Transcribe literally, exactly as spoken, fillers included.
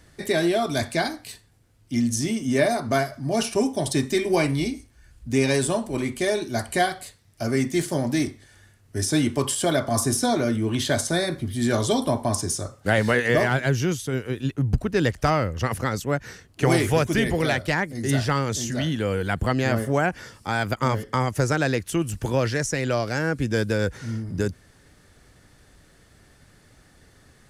À l'intérieur de la C A Q, il dit hier, ben, moi je trouve qu'on s'est éloigné des raisons pour lesquelles la C A Q avait été fondée. Mais ça, il n'est pas tout seul à penser ça. Là. Yuri Chassin et plusieurs autres ont pensé ça. Ouais, ouais, Donc, euh, juste euh, beaucoup d'électeurs, Jean-François, qui ont oui, voté pour la C A Q, exact, et j'en suis là, la première oui. fois en, en, oui. en faisant la lecture du projet Saint-Laurent puis de... de, mm. de